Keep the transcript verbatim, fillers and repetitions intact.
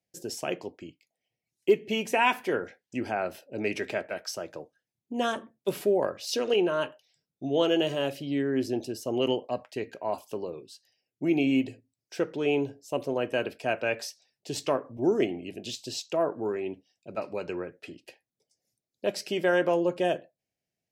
the cycle peak? It peaks after you have a major CapEx cycle, not before, certainly not one and a half years into some little uptick off the lows. We need tripling, something like that of CapEx to start worrying, even just to start worrying about whether we're at peak. Next key variable I'll look at,